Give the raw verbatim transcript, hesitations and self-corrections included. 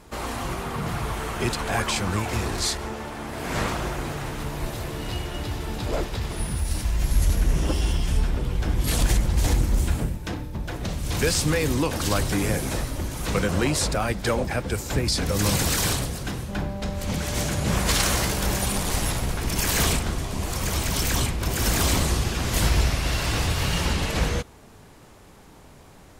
It actually is. This may look like the end, but at least I don't have to face it alone.